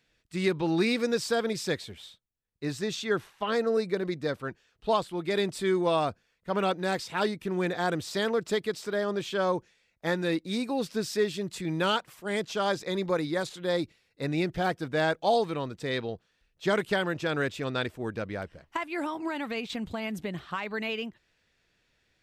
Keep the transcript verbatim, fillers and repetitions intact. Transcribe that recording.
Do you believe in the seventy-sixers? Is this year finally going to be different? Plus, we'll get into, uh, coming up next, how you can win Adam Sandler tickets today on the show, and the Eagles' decision to not franchise anybody yesterday and the impact of that, all of it on the table. Joe DeCamara and John Ritchie on ninety-four W I P. Have your home renovation plans been hibernating?